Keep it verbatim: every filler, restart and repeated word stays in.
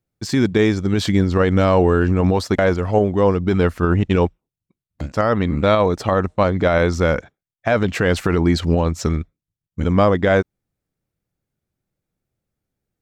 you see the days of the Michigans right now where, you know, most of the guys are homegrown, have been there for, you know, time. And now it's hard to find guys that haven't transferred at least once. And I mean, the amount of guys